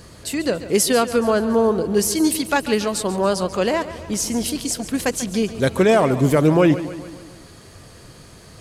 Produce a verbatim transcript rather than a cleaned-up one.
Et ce un peu moins de monde ne signifie pas que les gens sont moins en colère, il signifie qu'ils sont plus fatigués. La colère, le gouvernement... Il...